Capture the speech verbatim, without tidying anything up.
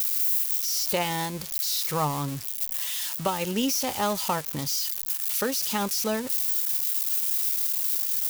Stand Strong by Lisa L. Harkness, first counselor